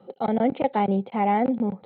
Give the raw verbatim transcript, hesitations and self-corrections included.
آنان که غنی‌ترند محتاج